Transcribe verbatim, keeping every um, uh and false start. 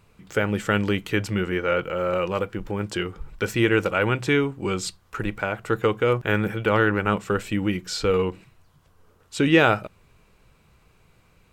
family-friendly kids movie that uh, a lot of people went to. The theater that I went to was pretty packed for Coco, and it had already been out for a few weeks. So, so yeah.